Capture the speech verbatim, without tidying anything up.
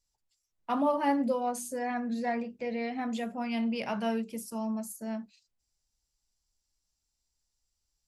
Ama o hem doğası hem güzellikleri hem Japonya'nın bir ada ülkesi olması.